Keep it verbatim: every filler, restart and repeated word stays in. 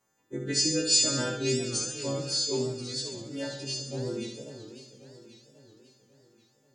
Eu preciso adicionar minha lista de fotos ou minha artista favorita.